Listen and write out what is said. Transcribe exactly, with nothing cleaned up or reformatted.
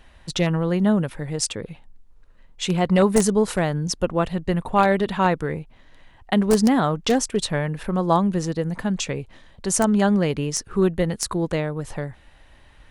is generally known of her history. She had no visible friends but what had been acquired at Highbury, and was now just returned from a long visit in the country to some young ladies who had been at school there with her.